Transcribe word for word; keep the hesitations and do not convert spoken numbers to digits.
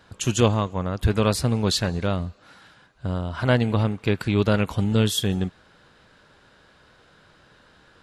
주저하거나 되돌아서는 것이 아니라 하나님과 함께 그 요단을 건널 수 있는